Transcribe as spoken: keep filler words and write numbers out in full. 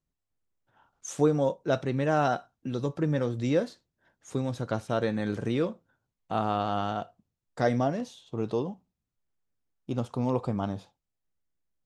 Fuimos la primera los dos primeros días fuimos a cazar en el río a caimanes, sobre todo, y nos comimos los caimanes.